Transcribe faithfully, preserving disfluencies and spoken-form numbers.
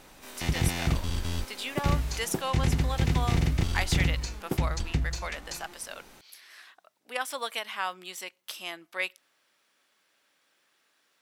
to disco. Did you know disco was political? I sure didn't before we recorded this episode. We also look at how music can break